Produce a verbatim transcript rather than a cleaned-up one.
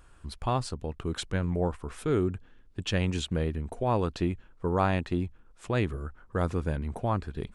it's possible to expend more for food, the change is made in quality, variety, flavor, rather than in quantity.